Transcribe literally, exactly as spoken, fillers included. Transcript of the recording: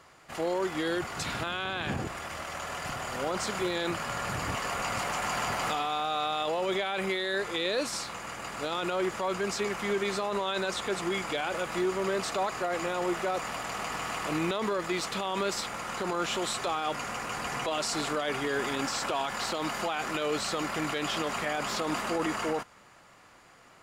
for your time. Once again, uh, what we got here is, well, I know you've probably been seeing a few of these online. That's because we got a few of them in stock right now. We've got a number of these Thomas commercial style buses right here in stock. Some flat nose, some conventional cab, some forty-four